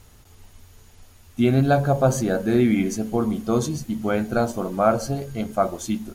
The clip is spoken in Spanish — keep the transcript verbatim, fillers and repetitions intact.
Tienen la capacidad de dividirse por mitosis y pueden transformarse en fagocitos.